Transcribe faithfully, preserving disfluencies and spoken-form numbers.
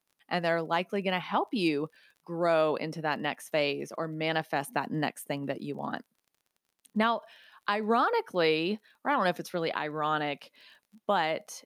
and they're likely going to help you grow into that next phase or manifest that next thing that you want. Now, ironically, or I don't know if it's really ironic, but